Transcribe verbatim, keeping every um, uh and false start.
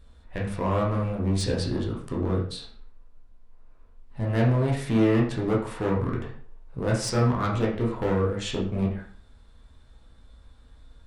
and far among the recesses of the woods. And Emily feared to look forward, lest some object of horror should meet her.